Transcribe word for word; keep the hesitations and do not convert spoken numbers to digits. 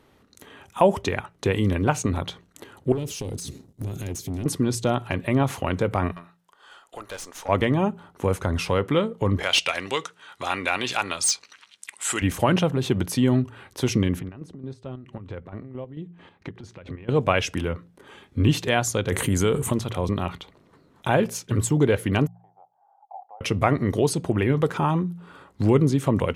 Auch der, der ihn entlassen hat, Olaf Scholz, war als Finanzminister ein enger Freund der Banken. Und dessen Vorgänger, Wolfgang Schäuble und Per Steinbrück, waren da nicht anders. Für die freundschaftliche Beziehung zwischen den Finanzministern und der Bankenlobby gibt es gleich mehrere Beispiele. Nicht erst seit der Krise von zweitausendacht. Als im Zuge der Finanzkrise deutsche Banken große Probleme bekamen, wurden sie vom Deutschen